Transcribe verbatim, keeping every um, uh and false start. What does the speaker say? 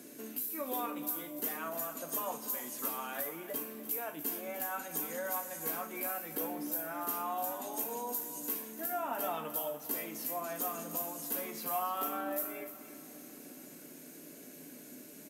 You wanna get down on the ball space ride? You gotta get out of here on the ground, you gotta go south. You're not on a ball space ride, on a ball space ride.